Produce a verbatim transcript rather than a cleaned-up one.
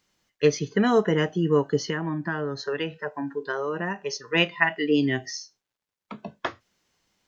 El sistema operativo que se ha montado sobre esta computadora es Red Hat Linux.